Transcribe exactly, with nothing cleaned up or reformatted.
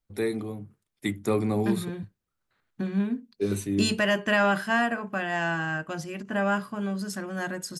tengo, TikTok no uso, Ujú, ujú. es ¿Y así. para trabajar o para conseguir trabajo no usas alguna red social?